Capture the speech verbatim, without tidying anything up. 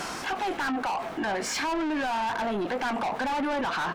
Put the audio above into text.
ถ้าไปตามเกาะเช่าเรืออะไรอย่างนี้ไปตามเกาะก็ได้ด้วยเหรอคะ